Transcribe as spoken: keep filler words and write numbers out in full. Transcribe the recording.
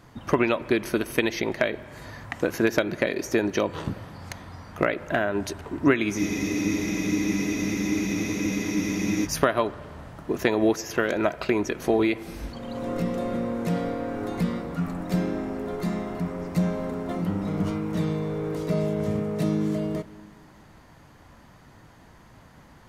Probably not good for the finishing coat, but for this undercoat it's doing the job great, and really easy. Spray a whole thing of water through it and that cleans it for you.